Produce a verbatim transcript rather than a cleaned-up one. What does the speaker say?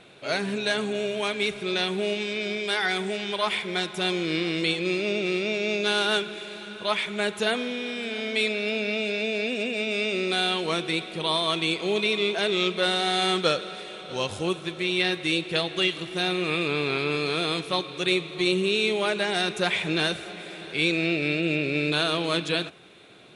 أهله ومثلهم معهم رحمة منا رحمة منا وذكرى لأولي الألباب وخذ بيدك ضغثا فاضرب به ولا تحنث إنا وجد